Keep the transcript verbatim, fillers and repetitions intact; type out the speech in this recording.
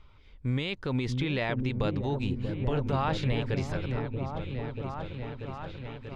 में chemistry lab दी बदबू गी बर्दाश्त नेईं करी सकदा।